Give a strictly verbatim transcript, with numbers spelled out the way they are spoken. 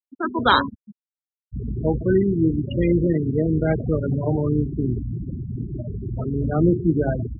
Circle back. Hopefully we'll be changing and getting back to our normal routine. I mean, I miss you guys.